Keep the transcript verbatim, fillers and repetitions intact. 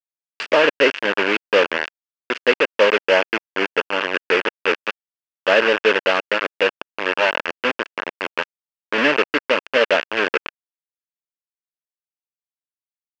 Startation of the Reef program. Please take a photograph of the reef of one of your favorite places. Write a little bit about them and say something we want to think of some people. Remember, people don't care about music.